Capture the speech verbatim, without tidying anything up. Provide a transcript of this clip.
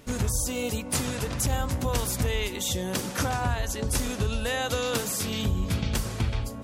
To the city, to the temple station, cries into the leather sea.